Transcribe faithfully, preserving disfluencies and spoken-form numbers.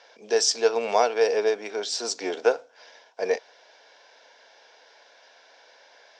de silahım var ve eve bir hırsız girdi. Hani